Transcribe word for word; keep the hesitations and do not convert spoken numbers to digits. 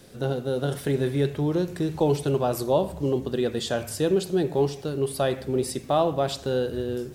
da, da, da referida viatura, que consta no Basegov, como não poderia deixar de ser, mas também consta no site municipal. Basta uh,